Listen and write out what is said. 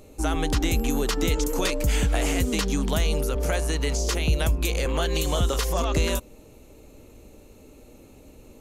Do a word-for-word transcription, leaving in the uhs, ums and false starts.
I'ma dig you a ditch quick. Ahead think you lames, a president's chain. I'm getting money, motherfucker.